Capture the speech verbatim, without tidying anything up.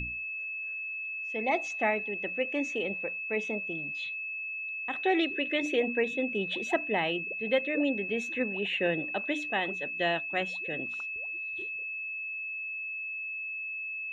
So let's start with the frequency and per percentage. Actually, frequency and percentage is applied to determine the distribution of response of the questions.